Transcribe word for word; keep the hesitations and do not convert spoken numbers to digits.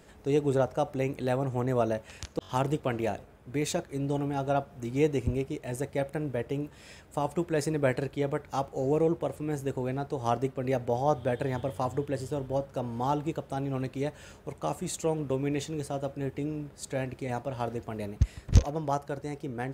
तो ये गुजरात का प्लेइंग इलेवन होने वाला है। तो हार्दिक पांड्या, बेशक इन दोनों में अगर आप ये देखेंगे कि as a captain batting Faf to Plessis ने बेटर किया, बट आप ओवरऑल परफॉर्मेंस देखोगे ना तो हार्दिक पांड्या बहुत बेटर यहाँ पर फाफ टू प्लेसी से, और बहुत कमाल की कप्तानी इन्होंने किया है और काफ़ी स्ट्रॉन्ग डोमिनेशन के साथ अपनी टीम स्टैंड किया यहाँ पर हार्दिक पांड्या ने। तो अब हम बात करते हैं कि मैन